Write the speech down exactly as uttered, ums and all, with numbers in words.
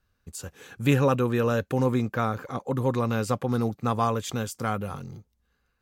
vyhladovělé po novinkách a odhodlané zapomenout na válečné strádání.